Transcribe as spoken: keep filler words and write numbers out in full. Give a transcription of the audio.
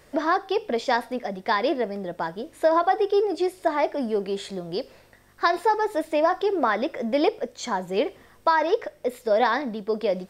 विभाग के प्रशासनिक अधिकारी रविंद्र पागी, सभापति की निजी सहायक योगेश लुंगी, हंसा बस सेवा के मालिक दिलीप छाजेड़ पारेख इस दौरान डिपो के अधिकारी